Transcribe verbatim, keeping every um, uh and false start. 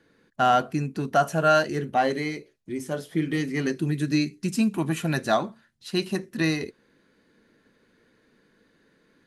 আহ, কিন্তু তাছাড়া এর বাইরে রিসার্চ ফিল্ডে গেলে তুমি যদি টিচিং প্রফেশনে যাও সেই ক্ষেত্রে